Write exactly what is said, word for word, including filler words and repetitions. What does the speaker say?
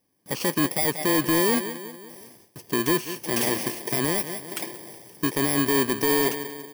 A second card surgery. Let's do this, turn out this panel. You can undo the door